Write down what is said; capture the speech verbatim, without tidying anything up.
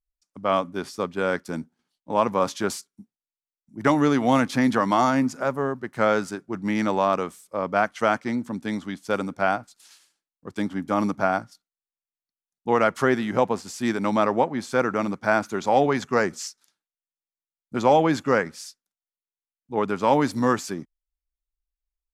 about this subject, and a lot of us just, we don't really want to change our minds ever because it would mean a lot of uh, backtracking from things we've said in the past or things we've done in the past. Lord, I pray that you help us to see that no matter what we've said or done in the past, there's always grace. There's always grace. Lord, there's always mercy.